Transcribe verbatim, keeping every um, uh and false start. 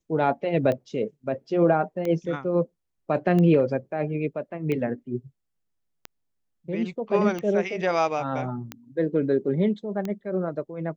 उड़ाते हैं बच्चे, बच्चे उड़ाते हैं, इससे हाँ तो पतंग ही हो सकता है क्योंकि पतंग भी लड़ती है। हिंट्स को कनेक्ट बिल्कुल करो तो। सही जवाब आपका। हाँ बिल्कुल बिल्कुल, हिंट्स को कनेक्ट करो ना तो कोई ना